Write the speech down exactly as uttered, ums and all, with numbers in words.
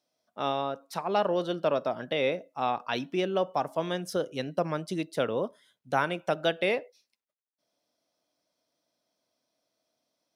ఆహ్, చాలా రోజుల తర్వాత అంటే ఆహ్, ఐపీఎల్‌లో పర్ఫార్మెన్స్ ఎంత మంచిగిచ్చాడో దానికి తగ్గట్టే